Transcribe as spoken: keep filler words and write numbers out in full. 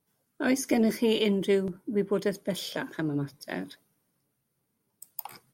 Oes gennych chi unrhyw wybodaeth bellach am y mater?